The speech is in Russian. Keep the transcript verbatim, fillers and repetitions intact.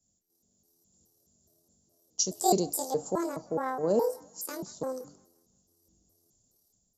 четыре телефона Huawei, Samsung.